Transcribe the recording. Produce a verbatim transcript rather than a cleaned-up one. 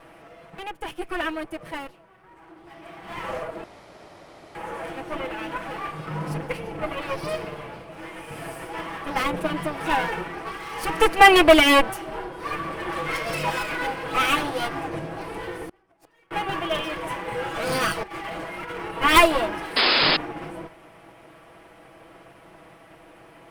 هنا بتحكي كل عام وانت بخير. لكل العالم. شو بتحكي بالعيد؟ كل عام وانت بخير. شو بتتمني بالعيد؟ أعيد. شو بتتمني بالعيد؟ أعيد.